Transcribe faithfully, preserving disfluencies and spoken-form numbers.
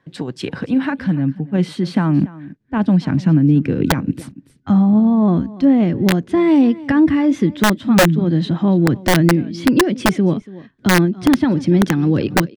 做结合，因为它可能不会是像大众想象的那个样子。哦，对，我在刚开始做创作的时候，我的女性，因为其实我，嗯、呃，像像我前面讲的，我我